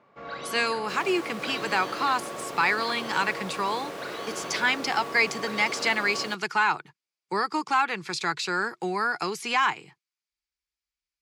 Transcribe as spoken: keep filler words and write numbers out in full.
So, how do you compete without costs spiraling out of control? It's time to upgrade to the next generation of the cloud. Oracle Cloud Infrastructure, or O C I.